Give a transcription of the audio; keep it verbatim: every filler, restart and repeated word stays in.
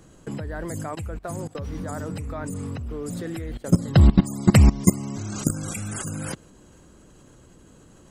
बाजार में काम करता हूँ, तो अभी जा रहा हूँ दुकान, तो चलिए चलते हैं।